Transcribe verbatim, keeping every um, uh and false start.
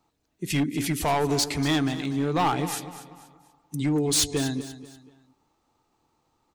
If you, if you follow this commandment in your life, you will spend